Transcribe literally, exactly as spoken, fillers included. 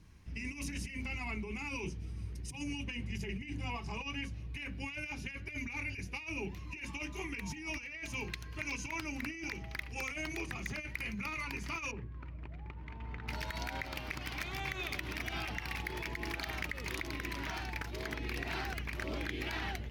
Y no se sientan abandonados. Somos veintiséis mil trabajadores que puede hacer temblar el Estado. Y estoy convencido de eso. Pero solo unidos podemos hacer temblar al Estado.